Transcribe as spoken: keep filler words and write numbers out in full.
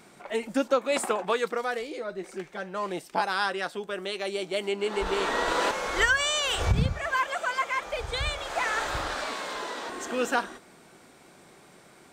E tutto questo voglio provare io adesso il cannone, spararia, super mega, yeah, yeah, ne, ne, ne, ne. Lui, devi provarlo con la carta igienica. Scusa.